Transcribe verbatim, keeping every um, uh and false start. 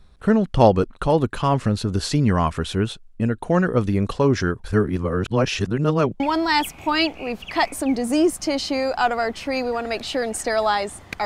Colonel Talbot called a conference of the senior officers in a corner of the enclosure. One last point, we've cut some diseased tissue out of our tree. We want to make sure and sterilize our